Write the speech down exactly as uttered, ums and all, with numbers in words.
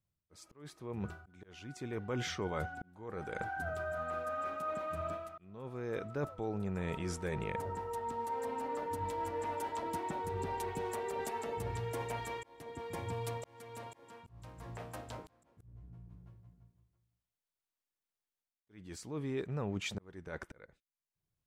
Устройством для жителя большого города. Новое дополненное издание. Предисловие научного редактора.